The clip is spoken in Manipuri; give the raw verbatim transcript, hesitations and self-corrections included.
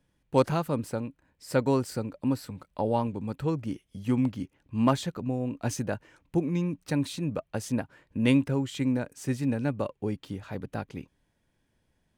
ꯄꯣꯊꯥꯐꯝꯁꯪ, ꯁꯒꯣꯜꯁꯪ ꯑꯃꯁꯨꯡ ꯑꯋꯥꯡꯕ ꯃꯊꯣꯜꯒꯤ ꯌꯨꯝꯒꯤ ꯃꯁꯛ ꯃꯑꯣꯡ ꯑꯁꯤꯗ ꯄꯨꯛꯅꯤꯡ ꯆꯪꯁꯤꯟꯕ ꯑꯁꯤꯅ ꯅꯤꯡꯊꯧꯁꯤꯡꯅ ꯁꯤꯖꯤꯟꯅꯅꯕ ꯑꯣꯏꯈꯤ ꯍꯥꯏꯕ ꯇꯥꯛꯂꯤ꯫